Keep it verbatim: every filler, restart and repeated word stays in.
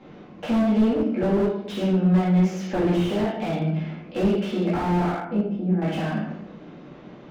Ken Lim, Lord Jimenez Felicia, and A P R A P Rajan.